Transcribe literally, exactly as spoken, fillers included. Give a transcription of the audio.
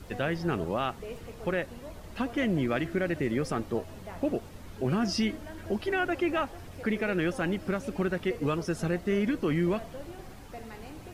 で大事なのは、これ他県に割り振られている予算とほぼ同じ、沖縄だけが国からの予算にプラスこれだけ上乗せされているというわ